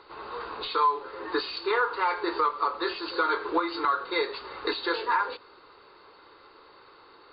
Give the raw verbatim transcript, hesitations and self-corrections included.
So the scare tactic of, of this is going to poison our kids is just absolutely